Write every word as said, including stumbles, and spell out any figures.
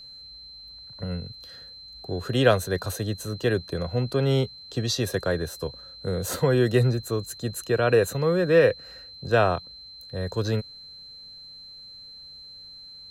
うん、こうフリーランスで稼ぎ続けるっていうのは本当に厳しい世界ですと、うん、そういう現実を突きつけられ、その上でじゃあ、えー、個人